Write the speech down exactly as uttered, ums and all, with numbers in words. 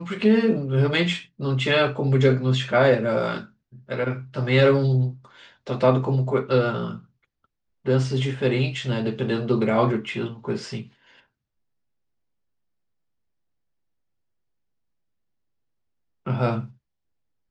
porque realmente não tinha como diagnosticar, era, era também era um tratado como co- ah, doenças diferentes, né? Dependendo do grau de autismo, coisa assim. Aham.